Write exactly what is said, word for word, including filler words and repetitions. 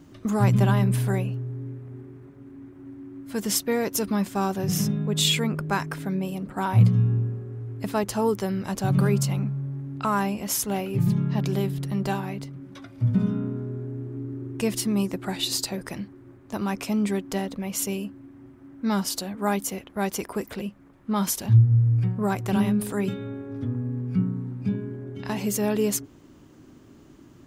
Write that I am free. For the spirits of my fathers would shrink back from me in pride, if I told them at our greeting, I, a slave, had lived and died. Give to me the precious token, that my kindred dead may see. Master, write it, write it quickly. Master, write that I am free. At his earliest